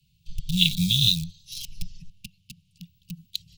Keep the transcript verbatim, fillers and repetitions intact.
What do you mean?